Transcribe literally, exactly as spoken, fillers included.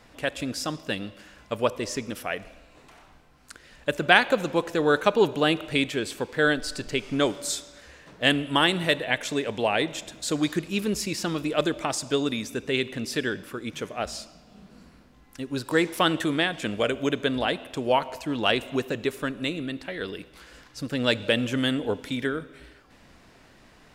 catching something of what they signified. At the back of the book, there were a couple of blank pages for parents to take notes, and mine had actually obliged, so we could even see some of the other possibilities that they had considered for each of us. It was great fun to imagine what it would have been like to walk through life with a different name entirely, something like Benjamin or Peter,